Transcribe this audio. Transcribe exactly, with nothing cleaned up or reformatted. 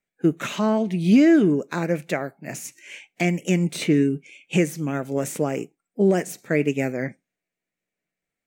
who called you out of darkness and into his marvelous light. Let's pray together.